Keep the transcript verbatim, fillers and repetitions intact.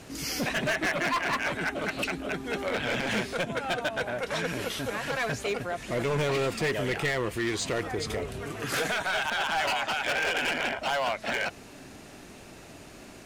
I thought I was safer up here. I don't have enough tape on the camera for you to start this, Kevin. I won't. I won't.